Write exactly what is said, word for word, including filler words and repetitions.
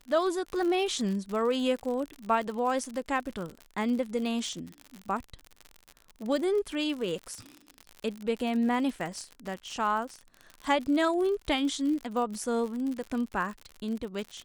Those acclamations were re-echoed by the voice of the capital and of the nation, but within three weeks it became manifest that Charles had no intention of observing the compact into which